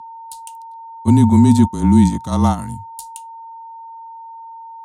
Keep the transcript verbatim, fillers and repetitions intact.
onígun méjì pẹ̀lú ìyíká láàrin.